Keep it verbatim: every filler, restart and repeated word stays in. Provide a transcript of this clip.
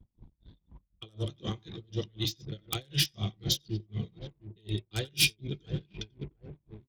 Ha lavorato anche come giornalista per l'Irish Farmers Journal e Irish Independent.